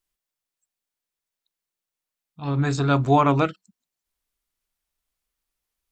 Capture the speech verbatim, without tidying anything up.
Abi mesela bu aralar